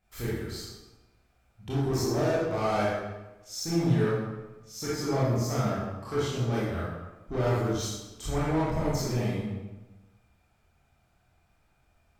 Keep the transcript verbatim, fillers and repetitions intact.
figures. Duke was led by senior six eleven center Christian Laettner, who averaged twenty-one points a game,